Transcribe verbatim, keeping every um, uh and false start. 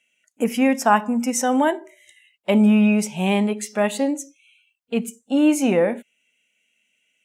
If you're talking to someone and you use hand expressions, it's easier